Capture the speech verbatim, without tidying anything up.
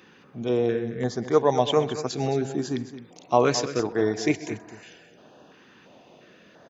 de, en el sentido de programación que se hace muy difícil a veces, pero que existe.